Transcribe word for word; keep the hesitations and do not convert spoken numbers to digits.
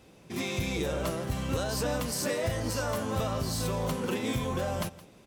Les encens amb el somriure.